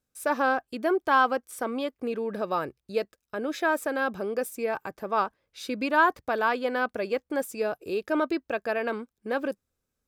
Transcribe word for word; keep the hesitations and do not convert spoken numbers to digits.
सः इदं तावत् सम्यक् निरूढवान् यत् अनुशासन भङ्गस्य अथवा शिबिरात् पलायन प्रयत्नस्य एकमपि प्रकरणं न वृत्तम्।